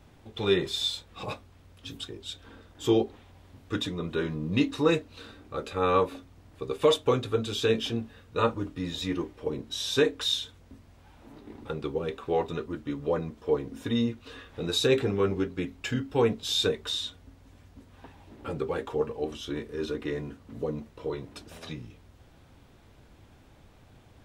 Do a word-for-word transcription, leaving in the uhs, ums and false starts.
place. Ha, cheapskates. So, putting them down neatly, I'd have, for the first point of intersection, that would be zero point six, and the y-coordinate would be one point three, and the second one would be two point six, and the y-coordinate obviously is again one point three.